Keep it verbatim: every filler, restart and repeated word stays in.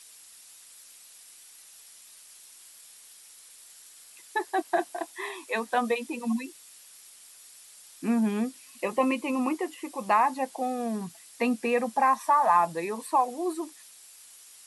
Eu também tenho mui Uhum. Eu também tenho muita dificuldade é com tempero pra salada, eu só uso